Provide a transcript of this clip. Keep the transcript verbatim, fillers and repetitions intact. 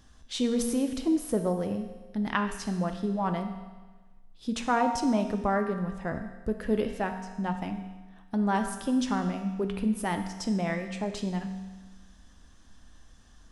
She received him civilly and asked him what he wanted. He tried to make a bargain with her, but could effect nothing, unless King Charming would consent to marry Troutina.